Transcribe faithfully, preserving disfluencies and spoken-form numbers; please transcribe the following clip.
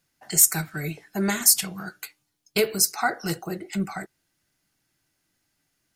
discovery the masterwork. It was part liquid and part